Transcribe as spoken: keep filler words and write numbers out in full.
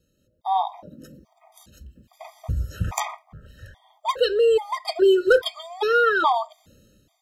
Look at me, look at me, look at me now.